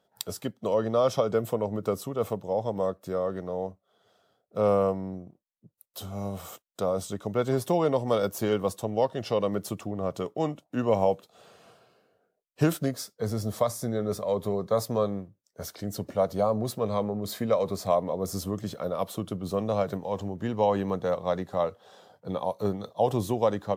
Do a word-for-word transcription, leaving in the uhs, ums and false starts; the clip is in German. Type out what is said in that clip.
Es gibt einen Originalschalldämpfer noch mit dazu, der Verbrauchermarkt, ja genau. Ähm, da, da ist die komplette Historie nochmal erzählt, was Tom Walkinshaw damit zu tun hatte und überhaupt. Hilft nichts, es ist ein faszinierendes Auto, dass man, das klingt so platt, ja, muss man haben, man muss viele Autos haben, aber es ist wirklich eine absolute Besonderheit im Automobilbau, jemand, der radikal ein Auto so radikal